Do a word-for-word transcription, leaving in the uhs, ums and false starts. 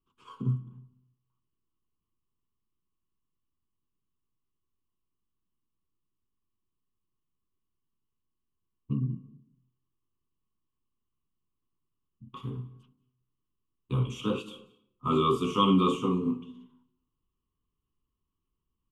Mhm. Okay. Ja, nicht schlecht. Also das ist schon, das ist schon.